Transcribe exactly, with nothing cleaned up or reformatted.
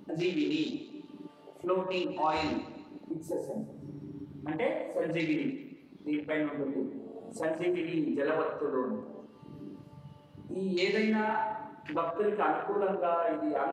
Sanjeevini floating oil fixation అంటే సంజీవిని దీనిపైన ఉంటుంది. సంజీవిని జలవత్తులు. ఈ ఏదైనా భక్తులకి అనుకూలంగా ఇది